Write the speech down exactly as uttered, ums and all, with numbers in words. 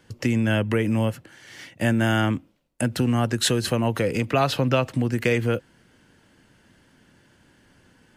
tien uh, Break North. En, uh, en toen had ik zoiets van, oké, okay, in plaats van dat moet ik even